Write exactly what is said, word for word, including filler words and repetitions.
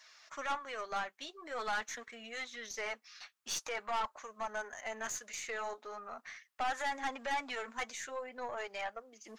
kuramıyorlar, bilmiyorlar çünkü yüz yüze işte bağ kurmanın nasıl bir şey olduğunu. Bazen hani ben diyorum hadi şu oyunu oynayalım, bizim